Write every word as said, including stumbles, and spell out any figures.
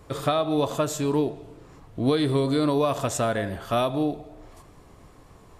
خابوا وخسروا ويهوجون وخسارين خابوا